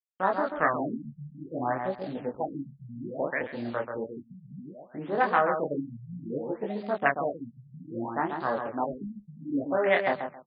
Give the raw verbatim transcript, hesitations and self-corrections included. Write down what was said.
Roger Perlman, an artist in the Department of New York at the University, and Judah Howard, a visiting professor in the French College of Medicine, and affiliate at